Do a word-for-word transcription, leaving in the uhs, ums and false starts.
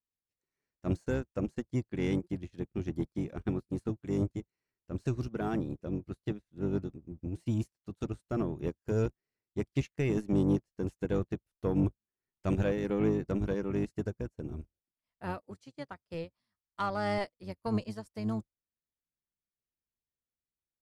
Tam se, tam se ti klienti, když řeknu, že děti a nemocní jsou klienti, tam se hůř brání, tam prostě musí jíst to, co dostanou. Jak, jak těžké je změnit ten stereotyp v tom, tam hraje roli, tam hraje roli jistě také cena. Uh, určitě taky, ale jako my i za stejnou